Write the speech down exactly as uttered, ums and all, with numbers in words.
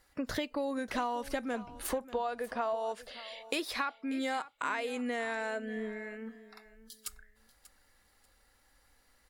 ein Trikot gekauft, ich habe mir ein Football gekauft, ich habe mir eine